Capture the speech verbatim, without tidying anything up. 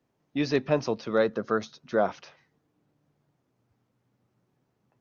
Use a pencil to write the first draft.